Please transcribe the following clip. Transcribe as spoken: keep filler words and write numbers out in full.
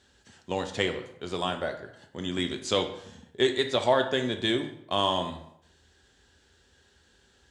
Lawrence Taylor is a linebacker when you leave it. So it, it's a hard thing to do. Um,